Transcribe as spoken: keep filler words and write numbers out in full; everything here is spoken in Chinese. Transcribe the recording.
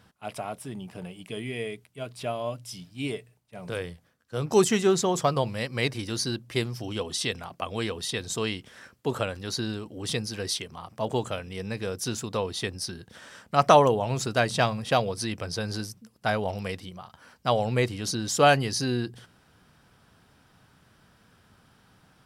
啊，杂志你可能一个月要交几页这样子。对，可能过去就是说传统媒媒体就是篇幅有限啊，版位有限，所以不可能就是无限制的写嘛，包括可能连那个字数都有限制。那到了网络时代，像像我自己本身是待网络媒体嘛，那网络媒体就是虽然也是